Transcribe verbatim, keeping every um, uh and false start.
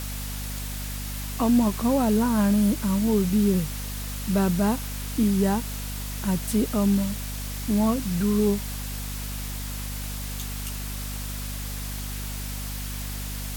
Ọmọ kan wà láàárín àwọn òbí rẹ̀, bàbá, ìyá àti ọmọ. Wọ́n dúró.